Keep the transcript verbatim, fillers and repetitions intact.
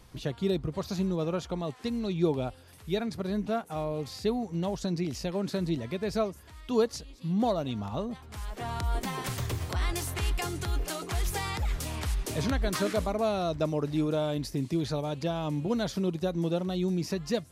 Shakira i propostes innovadores com el Tecno-Yoga. I ara ens presenta el seu nou senzill, segon senzill. Aquest és el Tu ets molt animal. És una cançó que parla d'amor lliure, instintiu i salvatge, amb una sonoritat moderna i un missatge